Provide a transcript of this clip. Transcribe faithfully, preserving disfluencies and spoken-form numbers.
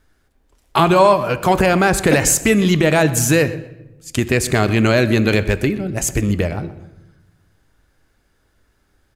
En dehors, euh, contrairement à ce que la spin libérale disait, ce qui était ce qu'André Noël vient de répéter, là, la spin libérale,